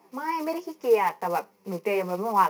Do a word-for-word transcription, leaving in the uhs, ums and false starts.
ไม่ไม่ได้ขี้เกียจแต่แบบหนูเตรียมไว้เมื่อวาน